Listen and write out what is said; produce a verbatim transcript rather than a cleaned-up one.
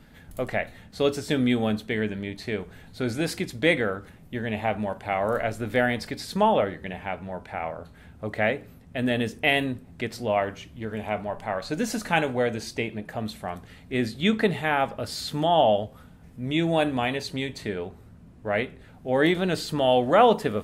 Okay, so let's assume mu one is bigger than mu two. So as this gets bigger, you're going to have more power. As the variance gets smaller, you're going to have more power. Okay? And then as n gets large, you're going to have more power. So this is kind of where this statement comes from, is you can have a small mu one minus mu two, right? Or even a small relative